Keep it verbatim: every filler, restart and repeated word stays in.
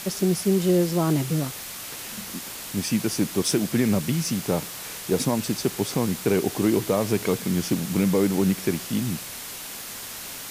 Já si myslím, že zlá nebyla. Myslíte si, to se úplně nabízí, ta... Já jsem vám sice poslal některé okruhy otázek, ale mě se budeme bavit o některých jiných.